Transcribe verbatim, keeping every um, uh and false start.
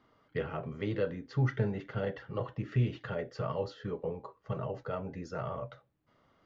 Wir haben weder die Zuständigkeit noch die Fähigkeit zur Ausführung von Aufgaben dieser Art.